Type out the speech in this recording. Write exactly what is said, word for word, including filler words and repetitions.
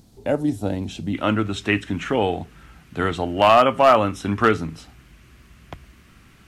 everything should be under the state's control, there is a lot of violence in prisons.